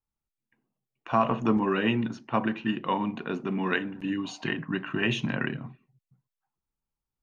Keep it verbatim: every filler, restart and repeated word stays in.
Part of the moraine is publicly owned as the Moraine View State Recreation Area.